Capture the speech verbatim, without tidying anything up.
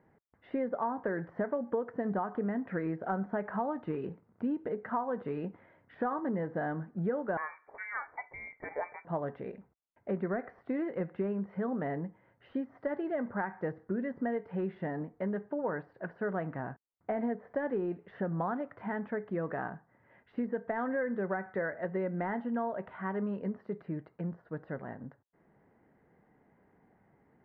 She has authored several books and documentaries on psychology, deep ecology, shamanism, yoga, and anthropology. A direct student of James Hillman, she studied and practiced Buddhist meditation in the forest of Sri Lanka and has studied shamanic tantric yoga. She's the founder and director of the Imaginal Academy Institute in Switzerland.